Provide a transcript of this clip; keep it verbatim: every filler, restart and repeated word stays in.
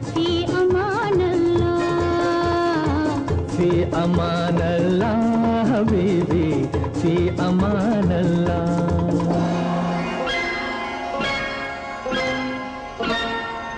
في أمان الله في أمان الله حبيبي في أمان الله